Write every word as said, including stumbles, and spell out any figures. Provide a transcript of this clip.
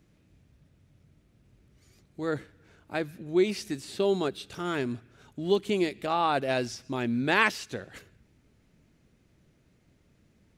Where I've wasted so much time looking at God as my master